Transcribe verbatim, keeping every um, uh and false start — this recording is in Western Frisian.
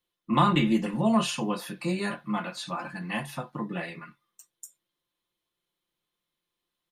Moandei wie der wol in soad ferkear, mar dat soarge net foar problemen.